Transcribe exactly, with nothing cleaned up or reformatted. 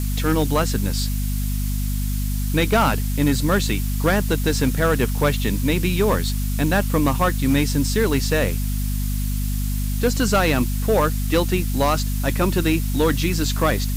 eternal blessedness. May God, in His mercy, grant that this imperative question may be yours, and that from the heart you may sincerely say, "Just as I am, poor, guilty, lost, I come to Thee, Lord Jesus Christ,